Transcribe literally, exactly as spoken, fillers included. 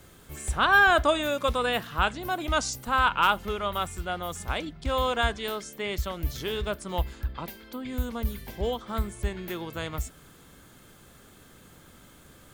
さあということで始まりましたアフロマスダの最強ラジオステーション。じゅうがつもあっという間に後半戦でございます。